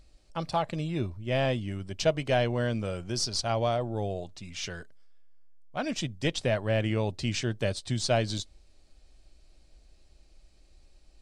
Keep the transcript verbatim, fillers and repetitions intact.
I'm talking to you. Yeah, you, the chubby guy wearing the This Is How I Roll t-shirt. Why don't you ditch that ratty old t-shirt that's two sizes